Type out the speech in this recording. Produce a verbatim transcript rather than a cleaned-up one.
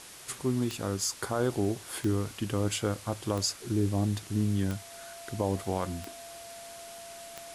Ursprünglich als Kairo für die deutsche Atlas-Levant-Linie gebaut worden.